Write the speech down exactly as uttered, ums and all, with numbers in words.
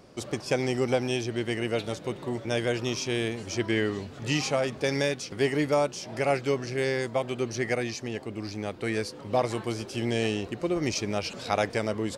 Specjalnego dla mnie, żeby wygrywać na spotku. Najważniejsze, żeby dzisiaj ten mecz wygrywać, grać dobrze, bardzo dobrze graliśmy jako drużyna. To jest bardzo pozytywne i, i podoba mi się nasz charakter na boisku.